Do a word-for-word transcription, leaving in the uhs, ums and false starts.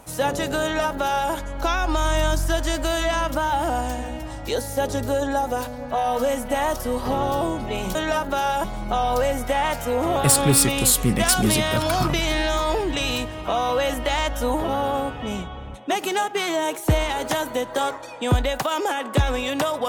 Such a good lover, come on, you're such a good lover. You're such a good lover, always there to hold me. Lover, always there to hold Exclusive me. Exclusive to spinx music dot com. Tell me I won't be lonely, always there to hold me. Making up be like say I just the thought. You want the farm hard guy when you know what.